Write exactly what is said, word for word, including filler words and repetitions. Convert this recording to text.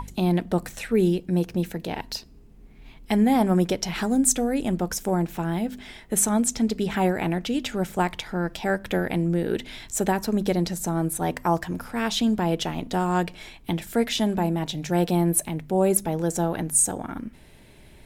in book three, Make Me Forget. And then when we get to Helen's story in books four and five, the songs tend to be higher energy to reflect her character and mood. So that's when we get into songs like I'll Come Crashing by A Giant Dog, and Friction by Imagine Dragons, and Boys by Lizzo, and so on.